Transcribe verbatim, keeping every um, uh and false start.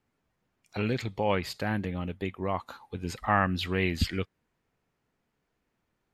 A little boy standing on a big rock with his arms raised looking